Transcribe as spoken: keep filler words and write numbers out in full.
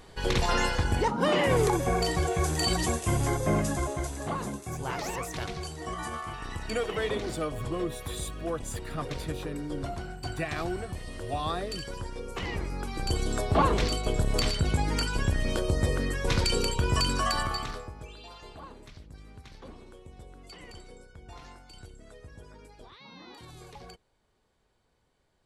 Slash system. You know the ratings of most sports competition down? Why?